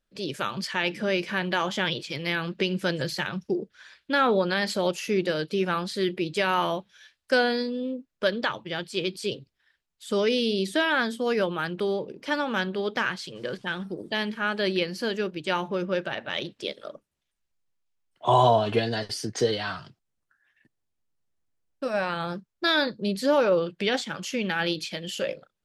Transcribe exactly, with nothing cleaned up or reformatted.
地方才可以看到像以前那样缤纷的珊瑚。那我那时候去的地方是比较跟本岛比较接近，所以虽然说有蛮多看到蛮多大型的珊瑚，但它的颜色就比较灰灰白白一点了。哦，原来是这样。对啊，那你之后有比较想去哪里潜水吗？